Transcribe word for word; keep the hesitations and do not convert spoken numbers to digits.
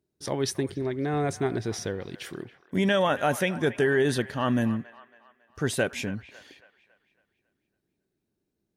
was always thinking like, no, that's not necessarily true. Well, you know, I, I think that there is a common perception